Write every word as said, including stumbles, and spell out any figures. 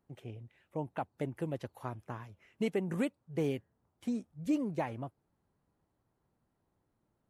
เขนพระองค์กลับเป็นขึ้นมาจากความตายนี่เป็นฤทธิ์เดชที่ยิ่งใหญ่มาก